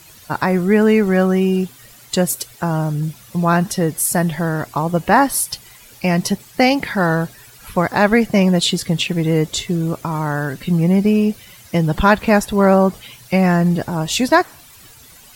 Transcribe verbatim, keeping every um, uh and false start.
I really, really just um, want to send her all the best and to thank her for everything that she's contributed to our community in the podcast world. And uh, she's not